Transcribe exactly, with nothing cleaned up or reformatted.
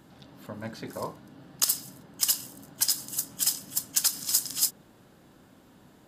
from Mexico.